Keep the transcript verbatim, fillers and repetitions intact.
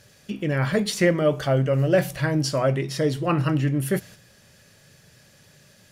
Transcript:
In our H T M L code on the left hand side it says one hundred fifty.